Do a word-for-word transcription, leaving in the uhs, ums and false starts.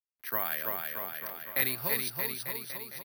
trial, trial, trial, trial. And he hosts, and he hosts, and he hosts, and he hosts